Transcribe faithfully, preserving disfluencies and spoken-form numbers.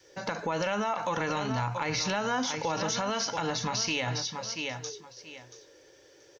Cuadrada o redonda, aisladas o adosadas a las masías.